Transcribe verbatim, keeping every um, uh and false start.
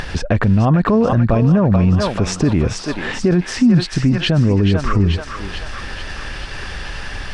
is economical and by no means fastidious, yet it seems to be generally approved.